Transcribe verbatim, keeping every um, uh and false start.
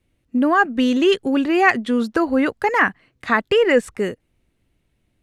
ᱱᱚᱶᱟ ᱵᱤᱞᱤ ᱩᱞ ᱨᱮᱭᱟᱜ ᱡᱩᱥ ᱫᱚ ᱦᱩᱭᱩᱜ ᱠᱟᱱᱟ ᱠᱷᱟᱹᱴᱤ ᱨᱟᱹᱥᱠᱟᱹ ᱾